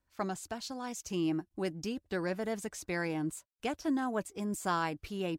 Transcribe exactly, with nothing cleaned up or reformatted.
From a specialized team with deep derivatives experience, get to know what's inside P A